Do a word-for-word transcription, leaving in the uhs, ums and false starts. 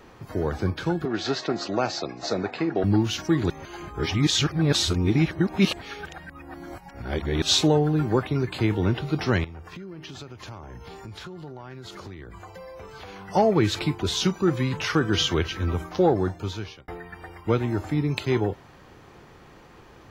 forth until the resistance lessens and the cable moves freely. Slowly working the cable into the drain a few inches at a time until the line is clear. Always keep the Super V trigger switch in the forward position. Whether you're feeding cable